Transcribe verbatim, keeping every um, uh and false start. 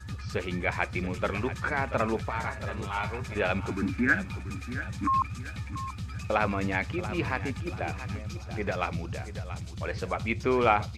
sehingga hatimu terluka terlalu parah dan larut di dalam kebencian, telah menyakiti hati kita tidaklah mudah. Oleh sebab itulah